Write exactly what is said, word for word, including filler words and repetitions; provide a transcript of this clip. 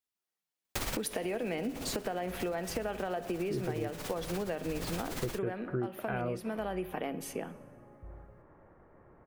Posteriorment, sota la influència del relativisme i el postmodernisme, trobem el feminisme de la diferència.